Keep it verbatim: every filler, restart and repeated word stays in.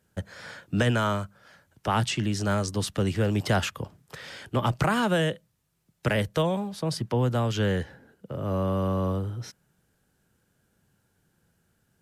mená páčili z nás dospelých veľmi ťažko. No a práve preto som si povedal, že uh,